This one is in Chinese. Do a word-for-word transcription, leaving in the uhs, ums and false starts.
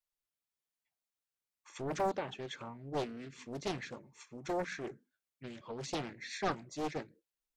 福州大学城位于福建省福州市闽侯县上街镇。